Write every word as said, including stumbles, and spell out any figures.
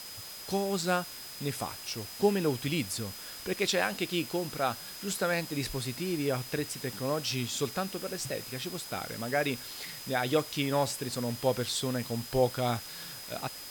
cosa ne faccio, come lo utilizzo, perché c'è anche chi compra giustamente dispositivi o attrezzi tecnologici soltanto per l'estetica, ci può stare, magari agli occhi nostri sono un po' persone con poca